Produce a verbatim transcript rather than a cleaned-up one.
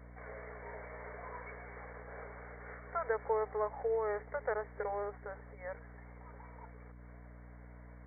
Что такое плохое? Что-то расстроился сверх.